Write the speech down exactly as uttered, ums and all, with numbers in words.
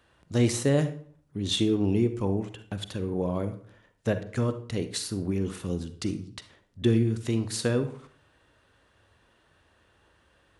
They say, resumed Leopold after a while, that God takes the will for the deed. Do you think so?